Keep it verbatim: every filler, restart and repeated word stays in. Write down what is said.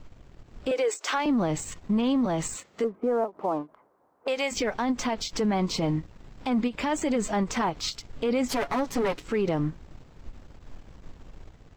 It is timeless, nameless, the zero point. It is your untouched dimension. And because it is untouched, it is your ultimate freedom.